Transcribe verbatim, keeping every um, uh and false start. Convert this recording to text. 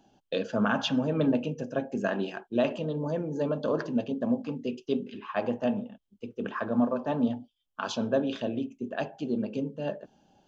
فما عادش مهم انك انت تركز عليها، لكن المهم زي ما انت قلت انك انت ممكن تكتب الحاجه تانية، تكتب الحاجه مره تانية، عشان ده بيخليك تتاكد انك انت